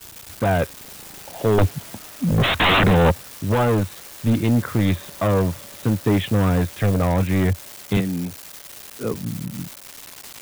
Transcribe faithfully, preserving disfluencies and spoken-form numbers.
that whole scandal was the increase of sensationalized terminology in uh,